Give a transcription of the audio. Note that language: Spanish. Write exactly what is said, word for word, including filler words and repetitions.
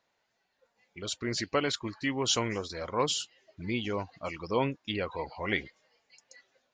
Los principales cultivos son los de arroz, millo, algodón y ajonjolí.